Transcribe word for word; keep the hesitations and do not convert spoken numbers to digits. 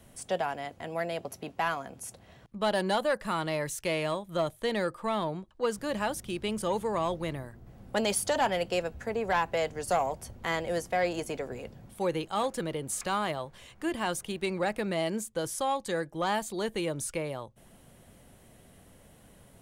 stood on it and weren't able to be balanced. But another Conair scale, the thinner chrome, was Good Housekeeping's overall winner. When they stood on it, it gave a pretty rapid result, and it was very easy to read. For the ultimate in style, Good Housekeeping recommends the Salter Glass Lithium Scale.